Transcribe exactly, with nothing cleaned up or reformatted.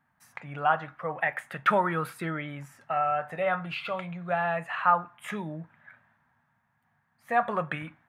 the Logic Pro X tutorial series. Uh, today I'm going to be showing you guys how to sample a beat